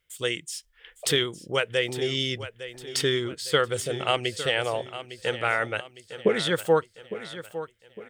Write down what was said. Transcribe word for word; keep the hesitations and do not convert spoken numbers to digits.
fleets to what they need to service an omni-channel environment. What is your for? What is your for?